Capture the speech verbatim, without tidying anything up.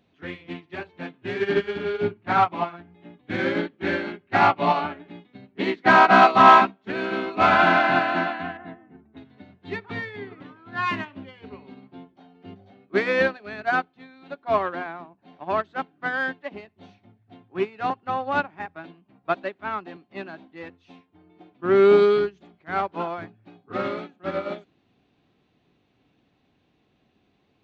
He's just a dude cowboy, dude, dude cowboy. He's got a lot to learn. Yippee! Right on, Gable. Well, he went out to the corral, a horse up for to hitch. We don't know what happened, but they found him in a ditch. Bruised cowboy, bruised, bruised.